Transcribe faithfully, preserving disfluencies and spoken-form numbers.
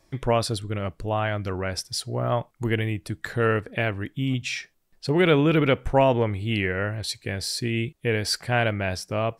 process we're going to apply on the rest as well. We're going to need to curve every edge. So we got a little bit of problem here. As you can see, it is kind of messed up.